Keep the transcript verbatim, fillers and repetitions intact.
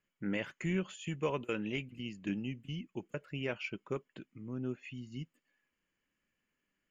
Mercure subordonne l'Église de Nubie au patriarche copte monophysite,